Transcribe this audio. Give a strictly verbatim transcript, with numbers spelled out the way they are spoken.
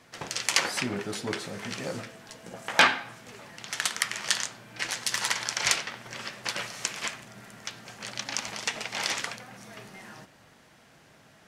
Let's see what this looks like again.